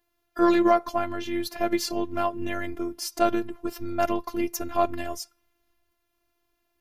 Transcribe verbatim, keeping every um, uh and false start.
Early rock climbers used heavy-soled mountaineering boots studded with metal cleats and hobnails.